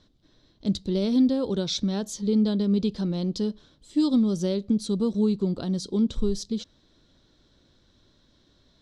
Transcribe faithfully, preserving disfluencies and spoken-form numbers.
Entblähende oder schmerzlindernde Medikamente führen nur selten zur Beruhigung eines untröstlich